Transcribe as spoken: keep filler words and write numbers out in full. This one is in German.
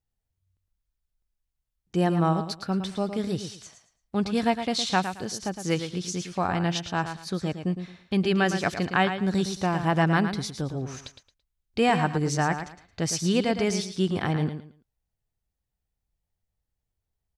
Der Mord kommt vor Gericht, und Herakles schafft es tatsächlich, sich vor einer Strafe zu retten, indem er sich auf den alten Richter Rhadamanthys beruft. Der habe gesagt, dass jeder, der sich gegen einen